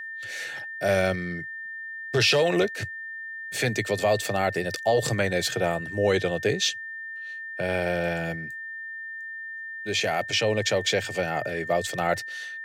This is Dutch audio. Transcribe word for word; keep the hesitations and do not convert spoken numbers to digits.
Um, persoonlijk vind ik wat Wout van Aert in het algemeen heeft gedaan mooier dan het is. Um, dus ja, persoonlijk zou ik zeggen van ja, Wout van Aert